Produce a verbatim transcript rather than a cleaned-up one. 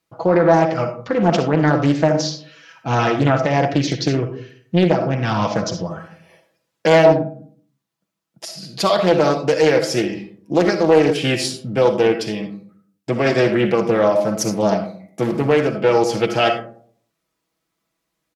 quarterback, a pretty much a win now defense. Uh, you know, if they add a piece or two, you need that win now offensive line. And talking about the A F C, look at the way the Chiefs build their team, the way they rebuild their offensive line, the, the way the Bills have attacked